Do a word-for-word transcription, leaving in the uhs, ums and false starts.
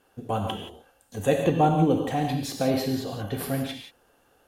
the bundle, the vector bundle of tangent spaces on a differential